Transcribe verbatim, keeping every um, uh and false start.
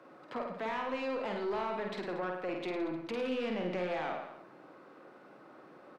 put value and love into the work they do day in and day out.